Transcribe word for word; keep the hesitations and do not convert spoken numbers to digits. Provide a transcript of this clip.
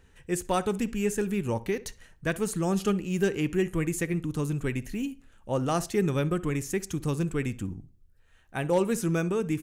is part of the P S L V rocket that was launched on either April twenty-second, two thousand twenty-three or last year November twenty-sixth, two thousand twenty-two. And always remember, the